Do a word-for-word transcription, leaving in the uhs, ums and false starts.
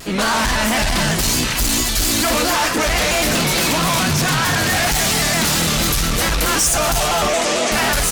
my hands. You're like rain on time. And my soul has